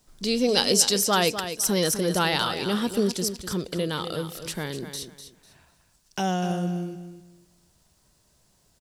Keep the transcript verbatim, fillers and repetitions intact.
Do you think that it's just like something that's going to die out? You know how things just come in and out of trend? Um,